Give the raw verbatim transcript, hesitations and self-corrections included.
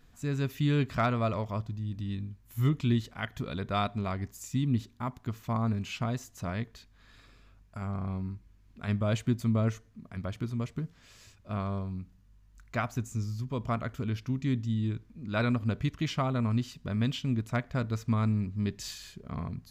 sehr, sehr viel, gerade weil auch, auch die, die wirklich aktuelle Datenlage ziemlich abgefahrenen Scheiß zeigt. Ähm, ein Beispiel zum Beispiel, ein Beispiel zum Beispiel, ähm, gab es jetzt eine super brandaktuelle Studie, die leider noch in der Petrischale, noch nicht beim Menschen gezeigt hat, dass man mit ähm,